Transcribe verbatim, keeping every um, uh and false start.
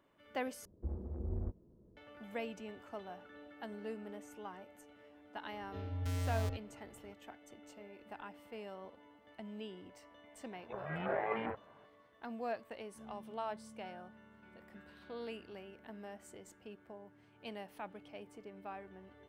There is radiant colour and luminous light that I am so intensely attracted to that I feel a need to make work. And work that is of large scale, that completely immerses people in a fabricated environment.